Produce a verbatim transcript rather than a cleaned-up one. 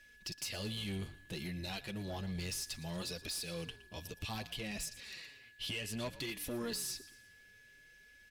to tell you that you're not going to want to miss tomorrow's episode of the podcast. He has an update for us.